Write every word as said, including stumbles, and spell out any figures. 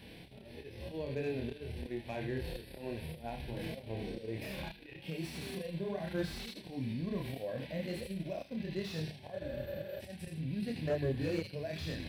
Well, I've been in the business maybe five years, so someone asked myself, I'm really... Case to swing the rocker's typical uniform and is a welcomed addition to Hardy's extensive music memorabilia collection.